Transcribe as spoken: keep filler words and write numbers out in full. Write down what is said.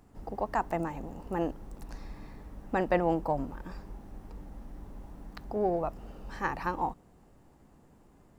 กูก็กลับไปใหม่มันมันเป็นวงกลมอะกูแบบหาทางออก